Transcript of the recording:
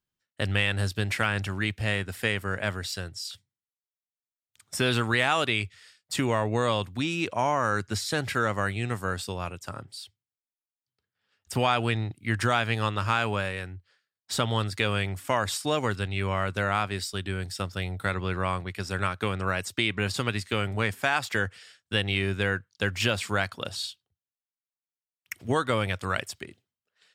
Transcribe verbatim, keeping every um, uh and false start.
And man has been trying to repay the favor ever since. So there's a reality to our world. We are the center of our universe a lot of times. It's why when you're driving on the highway and someone's going far slower than you are, they're obviously doing something incredibly wrong because they're not going the right speed. But if somebody's going way faster than you, they're they're just reckless. We're going at the right speed.